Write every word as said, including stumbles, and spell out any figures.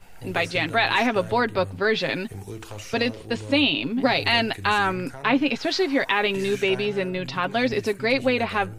and by Jan Brett. I have a board book version, but it's the same. Right. And um, I think, especially if you're adding new babies and new toddlers, it's a great way to have